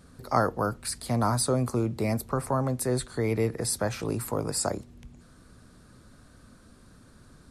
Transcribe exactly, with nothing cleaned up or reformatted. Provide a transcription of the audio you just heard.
Artworks can also include dance performances created especially for the site.